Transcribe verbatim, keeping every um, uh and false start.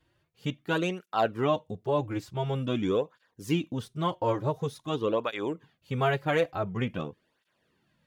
শীতকালীন আৰ্দ্ৰ উপ-গ্ৰীষ্মমণ্ডলীয়, যি উষ্ণ অৰ্ধ-শুষ্ক জলবায়ুৰ সীমাৰেখাৰে আবৃত।